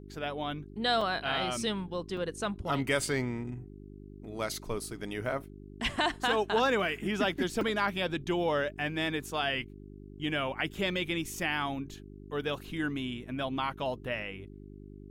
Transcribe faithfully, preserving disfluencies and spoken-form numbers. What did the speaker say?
to that one? No, I, um, I assume we'll do it at some point. I'm guessing less closely than you have. So, well, anyway, he's like, there's somebody knocking at the door, and then it's like, you know, I can't make any sound, or they'll hear me, and they'll knock all day.